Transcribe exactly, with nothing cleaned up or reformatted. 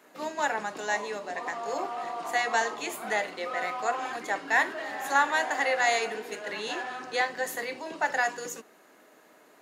Assalamualaikum warahmatullahi wabarakatuh. Saya Balkis dari D P Rekor mengucapkan Selamat Hari Raya Idul Fitri yang ke seribu empat ratus